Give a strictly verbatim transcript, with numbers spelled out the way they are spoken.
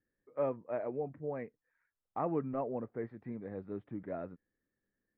of at one point, I would not want to face a team that has those two guys.